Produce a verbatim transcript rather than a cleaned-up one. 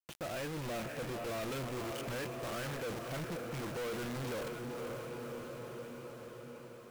Die Eisenbahnkathedrale wurde schnell zu einem der bekanntesten Gebäude New Yorks.